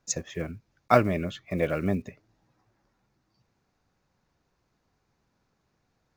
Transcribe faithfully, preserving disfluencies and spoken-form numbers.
excepción, al menos generalmente.